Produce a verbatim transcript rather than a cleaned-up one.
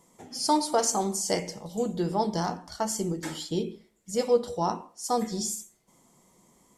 cent soixante-sept route de Vendat, tracé modifié, zéro trois, cent dix